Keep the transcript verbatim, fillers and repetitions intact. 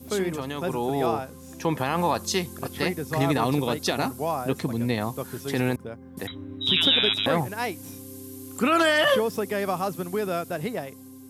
아침 저녁으로 좀 변한 것 같지? 어때? 근육이 나오는 것 같지 않아? 이렇게 묻네요. 제 눈은 네. 그러네.